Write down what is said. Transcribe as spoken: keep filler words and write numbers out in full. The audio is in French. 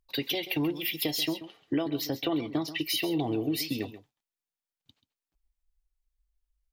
quelques modifications lors de sa tournée d'inspection dans le Roussillon.